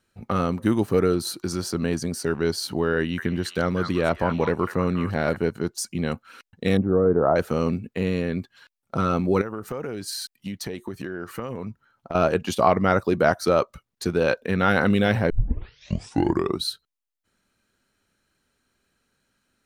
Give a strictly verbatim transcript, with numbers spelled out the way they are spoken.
Um, Google Photos is this amazing service where you can just download the app on whatever phone you have, if it's, you know, Android or iPhone, and um, whatever photos you take with your phone, uh, it just automatically backs up to that. And I, I mean, I have photos.